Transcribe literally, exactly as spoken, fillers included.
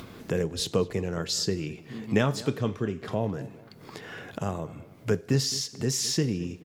that it was spoken in our city. Now it's become pretty common. Um, but this this city